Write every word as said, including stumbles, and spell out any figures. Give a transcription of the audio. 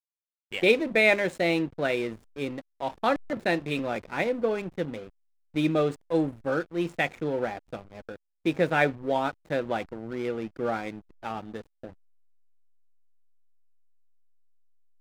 Yeah. David Banner saying play is in one hundred percent being like, I am going to make the most overtly sexual rap song ever because I want to, like, really grind on this point.